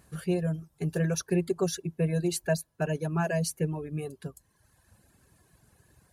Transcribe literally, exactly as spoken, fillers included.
Surgieron entre los críticos y periodistas para llamar a este movimiento.